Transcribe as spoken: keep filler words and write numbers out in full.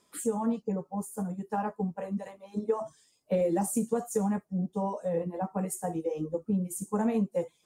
azioni che lo possano aiutare a comprendere meglio eh, la situazione appunto eh, nella quale sta vivendo. Quindi sicuramente